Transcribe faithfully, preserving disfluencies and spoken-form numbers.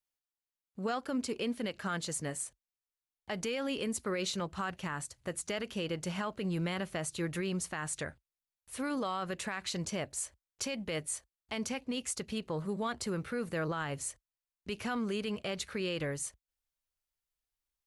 Welcome to Infinite Consciousness, a daily inspirational podcast that's dedicated to helping you manifest your dreams faster. Through law of attraction tips, tidbits, and techniques to people who want to improve their lives, become leading-edge creators.